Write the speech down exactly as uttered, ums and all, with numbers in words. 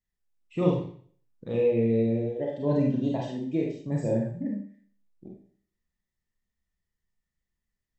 شغل. آه رحت الوادي الجديد عشان الجيش مثلا.